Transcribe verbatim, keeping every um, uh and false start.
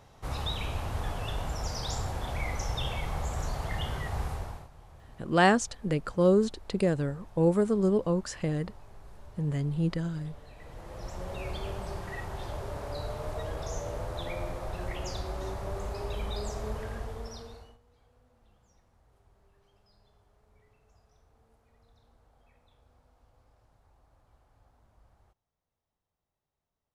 At last they closed together over the little oak's head, and then he died.